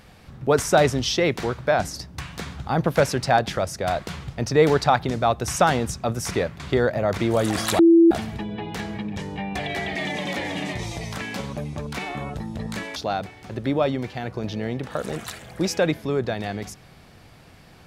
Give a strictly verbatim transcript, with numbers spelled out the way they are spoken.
What size and shape work best? I'm Professor Tad Truscott, and today we're talking about the science of the skip here at our B Y U Splash Lab. At the B Y U Mechanical Engineering Department, we study fluid dynamics